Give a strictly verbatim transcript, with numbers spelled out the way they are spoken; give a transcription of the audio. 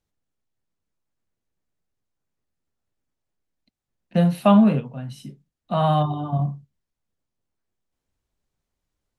跟方位有关系。啊、